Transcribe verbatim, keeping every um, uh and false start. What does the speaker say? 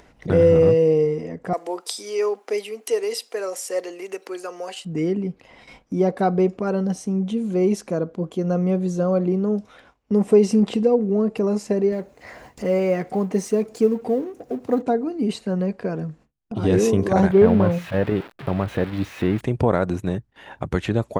Aham. É, acabou que eu perdi o interesse pela série ali depois da morte dele e acabei parando assim de vez, cara, porque na minha visão ali não, não fez sentido algum aquela série é, acontecer aquilo com o protagonista, né, cara? E Aí eu assim, cara, larguei é uma mão. série, é uma série de seis temporadas, né? A partir da